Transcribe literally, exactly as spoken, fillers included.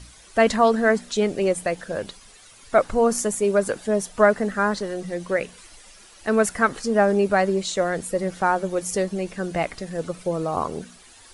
They told her as gently as they could, but poor Sissy was at first broken-hearted in her grief, and was comforted only by the assurance that her father would certainly come back to her before long.